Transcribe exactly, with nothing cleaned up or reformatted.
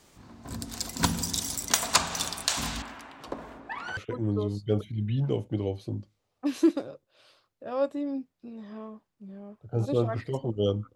Schrecken, wenn so ganz viele Bienen auf mir drauf sind. Ja, aber die, ja, ja. Da kannst Also du ich halt mag das. bestochen werden.